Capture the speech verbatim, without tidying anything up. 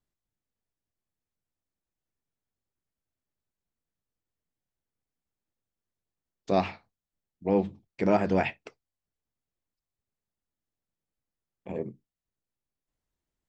صح. برافو، كده واحد واحد.